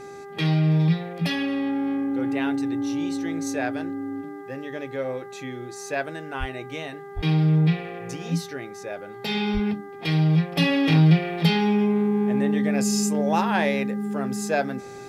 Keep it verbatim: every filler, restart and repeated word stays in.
Go down to the G string seven, then you're going to go to seven and nine again, D string seven, and then you're going to slide from seven